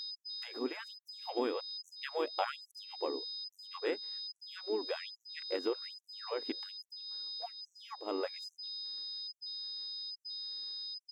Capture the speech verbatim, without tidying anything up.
দীঘলীয়া সময়ত যেতিয়া মই আৰাম কৰিব পাৰোঁ, সেইবাবে মই মোৰ গাড়ীত এজন লোৱাৰ সিদ্ধান্ত মোৰ বৰ ভাল লাগিছে।